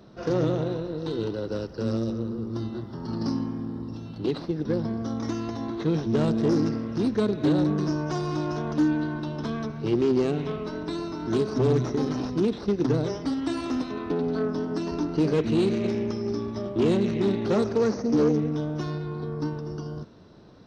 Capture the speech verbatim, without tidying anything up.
Не всегда чужда ты и горда, и меня не хочешь не всегда. Тихо-тихо, нежно, как во сне,